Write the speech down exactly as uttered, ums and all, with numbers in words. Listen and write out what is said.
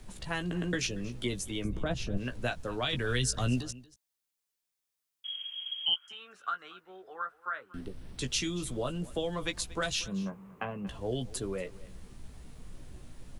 left-hand version gives the impression that the writer is undis- seems unable or afraid to choose one form of expression and hold to it.